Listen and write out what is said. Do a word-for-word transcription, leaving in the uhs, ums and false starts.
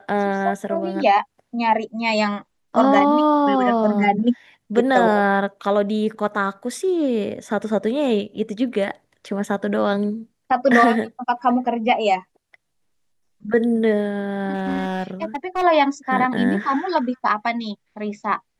Susah seru kali banget. ya nyarinya yang organik, benar-benar Oh, organik gitu. bener. Kalau di kota aku sih satu-satunya ya itu juga. Cuma satu doang. Satu doang di tempat kamu kerja ya. Mm-mm. Bener. Eh, tapi kalau yang sekarang ini Heeh. kamu lebih ke apa nih, Risa?